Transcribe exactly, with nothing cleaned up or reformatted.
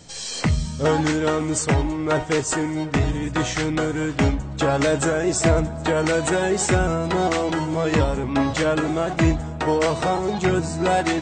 Ölürəm son nəfəsim bir düşünürdüm. Gələcəksən, gələcəksən, amma yarım gəlmədin. Bu axan gözləri